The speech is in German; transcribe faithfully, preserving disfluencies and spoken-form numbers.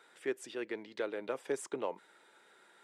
vierzigjährige Niederländer festgenommen.